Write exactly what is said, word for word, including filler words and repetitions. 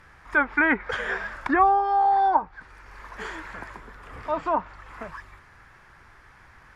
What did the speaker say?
C'est fly! Ja! Alltså!